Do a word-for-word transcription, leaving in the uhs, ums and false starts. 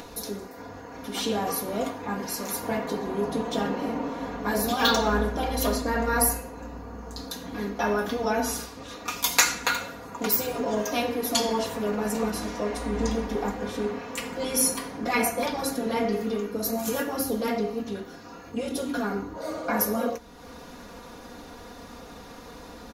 to, to share as well, and subscribe to the YouTube channel. As well, our returning subscribers and our viewers, we say, oh, thank you so much for your maximum support. We really do appreciate. Please, guys, help us to like the video, because when you help us to like the video, YouTube can as well